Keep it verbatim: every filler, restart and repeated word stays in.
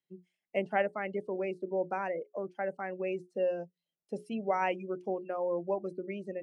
and try to find different ways to go about it, or try to find ways to to see why you were told no, or what was the reason.